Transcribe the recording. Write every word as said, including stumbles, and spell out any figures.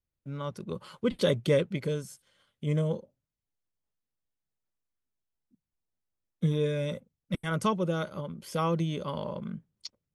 not to go, which I get because, you know, yeah. And on top of that, um, Saudi, um,